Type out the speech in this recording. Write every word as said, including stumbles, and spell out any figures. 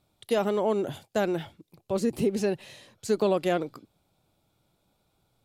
Tutkijahan on tämän positiivisen psykologian